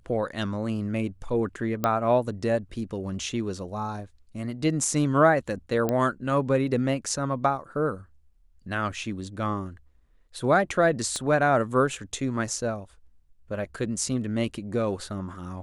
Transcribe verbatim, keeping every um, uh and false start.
Poor Emmeline made poetry about all the dead people when she was alive, and it didn't seem right that there weren't nobody to make some about her. Now she was gone. So I tried to sweat out a verse or two myself, but I couldn't seem to make it go somehow.